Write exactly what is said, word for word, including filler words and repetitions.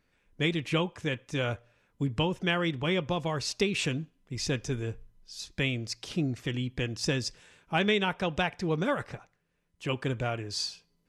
made a joke that uh, we both married way above our station, he said to the Spain's King Felipe, and says, I may not go back to America, joking about his